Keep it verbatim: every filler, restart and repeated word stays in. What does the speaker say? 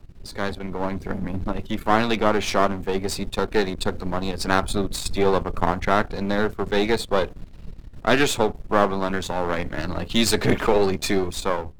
this guy's been going through. I mean, like, he finally got his shot in Vegas. He took it. He took the money. It's an absolute steal of a contract in there for Vegas, but I just hope Robin Lehner's all right, man. Like, he's a good goalie, too, so